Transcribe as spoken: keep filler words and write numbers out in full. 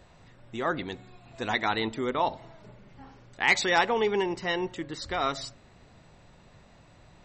the argument that I got into at all. Actually, I don't even intend to discuss